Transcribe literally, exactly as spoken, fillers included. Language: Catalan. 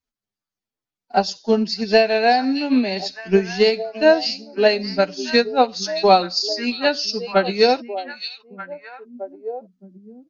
Es consideraran només projectes la inversió dels quals siga superior